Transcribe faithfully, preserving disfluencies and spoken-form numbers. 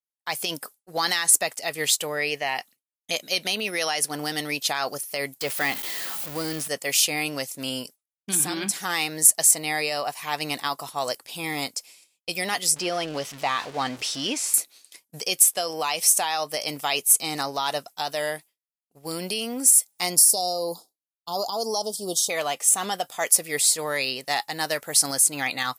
I think one aspect of your story that it, it made me realize when women reach out with their different wounds that they're sharing with me, mm-hmm. sometimes a scenario of having an alcoholic parent, you're not just dealing with that one piece. It's the lifestyle that invites in a lot of other woundings. And so I, w- I would love if you would share like some of the parts of your story that another person listening right now